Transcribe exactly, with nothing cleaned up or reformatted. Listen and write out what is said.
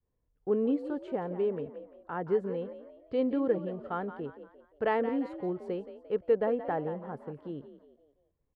انیس سو چھیانوے میں عاجز نے ٹنڈو رحیم خان کے پرائمری اسکول سے ابتدائی تعلیم حاصل کی۔